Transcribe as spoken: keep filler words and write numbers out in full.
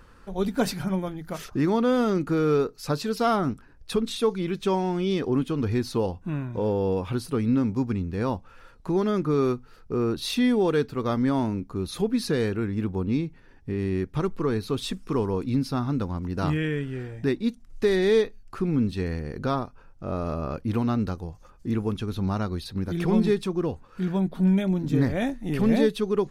어디까지 가는 겁니까? 이거는 그 사실상 정치적 일정이 어느 정도 해서 음. 어, 할 수도 있는 부분인데요. 그거는 그 어, 시월에 들어가면 그 소비세를 일본이 에, 팔 퍼센트에서 십 퍼센트로 인상한다고 합니다. 예, 예. 네, 이때의 그 문제가 어, 일어난다고 일본 쪽에서 말하고 있습니다. 일본, 경제적으로 일본 국내 문제, 네, 예. 경제적으로